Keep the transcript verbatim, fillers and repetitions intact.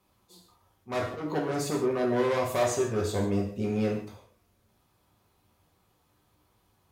marcó el comienzo de una nueva fase de sometimiento.